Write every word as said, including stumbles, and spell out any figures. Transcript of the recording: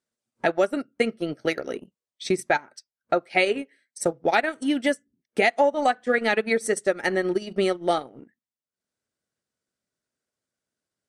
I wasn't thinking clearly, she spat. Okay, so why don't you just get all the lecturing out of your system and then leave me alone?